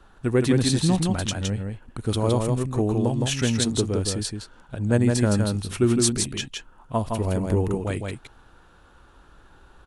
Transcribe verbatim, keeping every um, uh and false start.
The readiness is not imaginary, because I often recall long strings of the verses and many terms of fluent speech after I am broad awake.